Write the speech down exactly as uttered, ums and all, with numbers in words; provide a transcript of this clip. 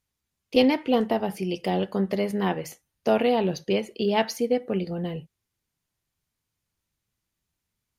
Tiene planta basilical con tres naves, torre a los pies y ábside poligonal.